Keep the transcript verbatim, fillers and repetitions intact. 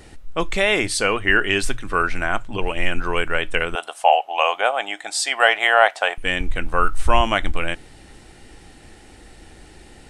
Okay, so here is the Conversion app, little Android right there, the default logo, and you can see right here I type in convert from, I can put in